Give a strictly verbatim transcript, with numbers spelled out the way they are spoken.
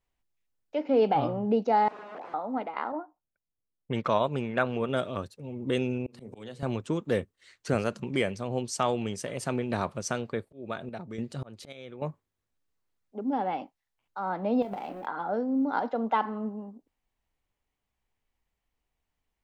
Trước khi Ờ, bạn đi chơi ở ngoài đảo á. mình có mình đang muốn là ở trong- bên thành phố Nha Trang một chút để thưởng ra tấm biển, xong hôm sau mình sẽ sang bên đảo và sang cái khu bạn đảo Bến Hòn Tre đúng không? Đúng rồi bạn. Ờ, nếu như bạn ở muốn ở trung tâm